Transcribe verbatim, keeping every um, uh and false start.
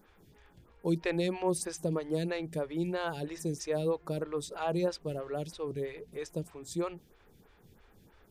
Hoy tenemos esta mañana en cabina al licenciado Carlos Arias para hablar sobre esta función.